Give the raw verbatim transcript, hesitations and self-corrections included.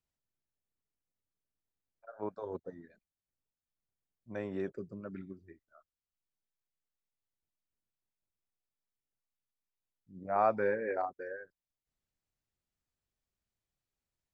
वो तो होता ही है। नहीं, ये तो तुमने बिल्कुल सही कहा। याद है, याद है।